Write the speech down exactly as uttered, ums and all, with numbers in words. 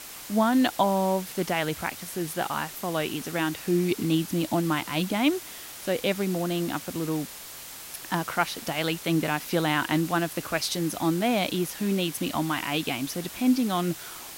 One of the daily practices that I follow is around who needs me on my A game. So every morning I've got a little uh, Crush It Daily thing that I fill out, and one of the questions on there is who needs me on my A game. So depending on